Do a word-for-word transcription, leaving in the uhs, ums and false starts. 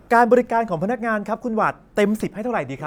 การบริการของพนักงานครับคุณหวัดเต็มสิบให้เท่าไหร่ดีครับ